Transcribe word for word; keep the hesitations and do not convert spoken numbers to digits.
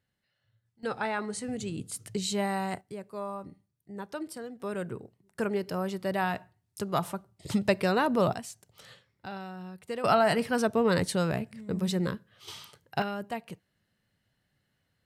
No a já musím říct, že jako na tom celém porodu, kromě toho, že teda to byla fakt pekelná bolest, uh, kterou ale rychle zapomene člověk, mm. nebo žena, uh, tak